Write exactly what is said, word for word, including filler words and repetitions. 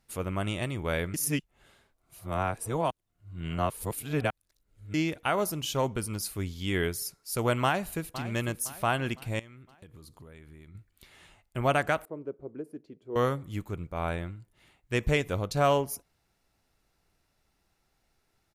for the money anyway. I was in show business for years, so when my fifteen minutes finally came, it was gravy. And what I got from the publicity tour, you couldn't buy. They paid the hotels